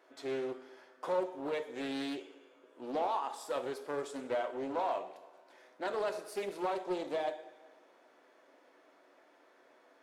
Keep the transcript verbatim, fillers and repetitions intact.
to cope with the loss of this person that we loved. Nonetheless, it seems likely that